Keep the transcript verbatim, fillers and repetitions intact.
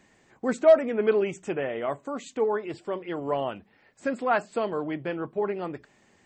We're starting in the Middle East today. Our first story is from Iran. Since last summer, we've been reporting on the